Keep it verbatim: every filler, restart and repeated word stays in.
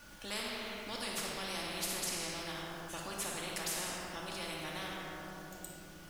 Lehen, modu informalean iristen ziren ona, bakoitza bere kasa, familiaren gana.